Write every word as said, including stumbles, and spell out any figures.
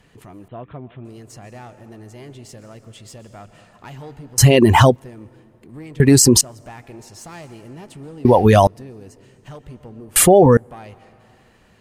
From it's all coming from the inside out. And then as Angie said, I like what she said about I hold people's hand and help them reintroduce themselves back into society. And that's really what we all do, is help people move forward by